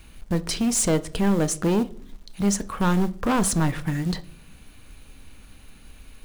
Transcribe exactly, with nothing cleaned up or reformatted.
But he said carelessly, "It is a crown of brass, my friend."